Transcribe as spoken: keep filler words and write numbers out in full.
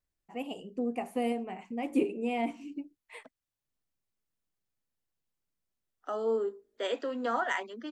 phải hẹn tôi cà phê mà nói chuyện nha. Ừ, để tôi nhớ lại những cái